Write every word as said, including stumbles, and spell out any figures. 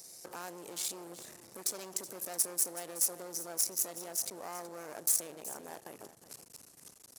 on the issue pertaining to Professor Zoetis, so those of us who said yes to all were abstaining on that item.